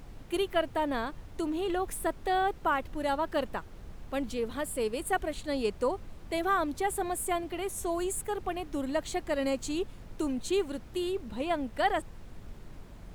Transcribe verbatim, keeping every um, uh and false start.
विक्री करताना तुम्ही लोक सतत पाठपुरावा करता, पण जेव्हा सेवेचा प्रश्न येतो तेव्हा आमच्या समस्यांकडे सोयीस्करपणे दुर्लक्ष करण्याची तुमची वृत्ती भयंकर असते.